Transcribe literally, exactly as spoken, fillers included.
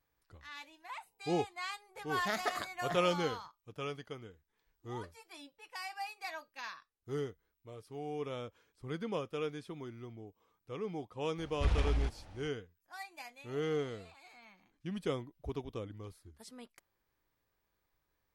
ありまして、なんでも当たらねえの。当たらねえかね。うん。もうちょっといっぺん買えばいいんだろうか。うん。まあ、そら、それでも当たらねえ人もいるのも、誰も買わねば当たらねえしね。そういんだね。うん。ゆみちゃん、買ったことあります？私も一回。